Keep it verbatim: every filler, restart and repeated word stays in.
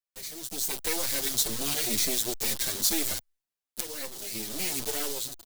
was that they were having some minor issues with their transceiver. They were able to hear me, but I wasn't